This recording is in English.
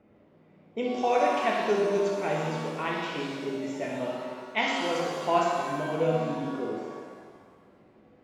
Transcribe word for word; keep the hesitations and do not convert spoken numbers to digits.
Imported capital goods prices were unchanged in December, as was the cost of motor vehicles.